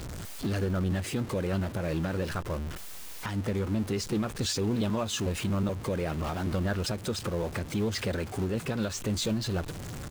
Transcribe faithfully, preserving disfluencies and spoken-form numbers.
La denominación coreana para el mar del Japón. Anteriormente este martes Seúl llamó a su vecino norcoreano a abandonar los actos provocativos que recrudezcan las tensiones en la